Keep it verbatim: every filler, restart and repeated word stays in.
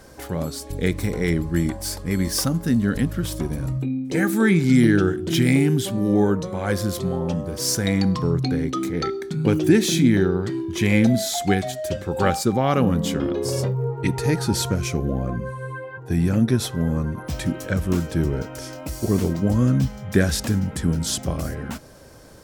Trust, aka REITs, may be something you're interested in. Every year, James Ward buys his mom the same birthday cake. But this year, James switched to Progressive Auto Insurance. It takes a special one, the youngest one to ever do it, or the one destined to inspire.